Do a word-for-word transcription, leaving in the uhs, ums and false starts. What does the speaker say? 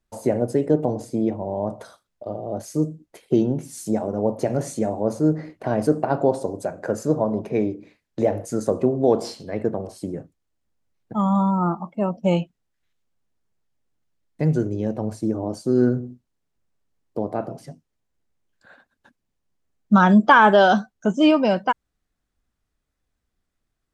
想的这个东西哦，呃，是挺小的。我讲的小哦，是它还是大过手掌，可是哦，你可以两只手就握起那个东西了。啊，OK OK，这样子你的东西哦是多大多小？蛮大的，可是又没有大。